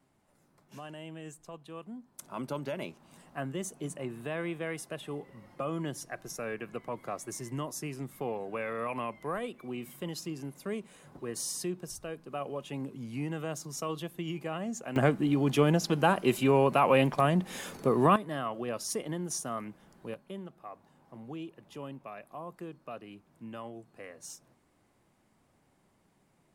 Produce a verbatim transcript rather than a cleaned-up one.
My name is Todd Jordan. I'm Tom Denny. And this is a very, very special bonus episode of the podcast. This is not season four. We're on our break. We've finished season three. We're super stoked about watching Universal Soldier for you guys and hope that you will join us with that if you're that way inclined. But right now, we are sitting in the sun, we are in the pub, and we are joined by our good buddy, Noel Pierce.